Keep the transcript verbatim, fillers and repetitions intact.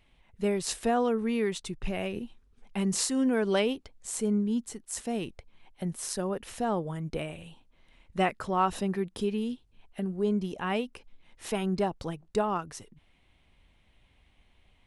There's fell arrears to pay, and soon or late sin meets its fate, and so it fell one day. That claw-fingered Kitty and Windy Ike fanged up like dogs at